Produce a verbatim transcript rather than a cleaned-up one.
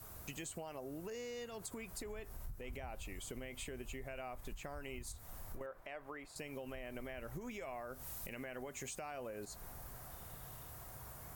If you just want a little tweak to it, they got you. So make sure that you head off to Charney's, where every single man, no matter who you are and no matter what your style is,